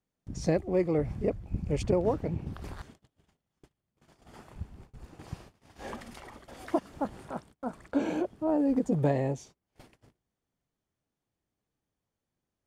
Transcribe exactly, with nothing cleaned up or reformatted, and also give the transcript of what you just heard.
Scent wiggler. Yep, they're still working. I think it's a bass.